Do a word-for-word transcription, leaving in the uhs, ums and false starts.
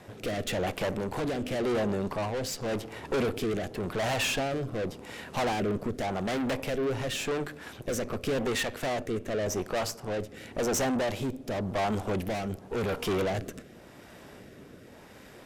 kell cselekednünk, hogyan kell élnünk ahhoz, hogy örök életünk lehessen, hogy halálunk után a mennybe kerülhessünk. Ezek a kérdések feltételezik azt, hogy ez az ember hitt abban, hogy van örök élet.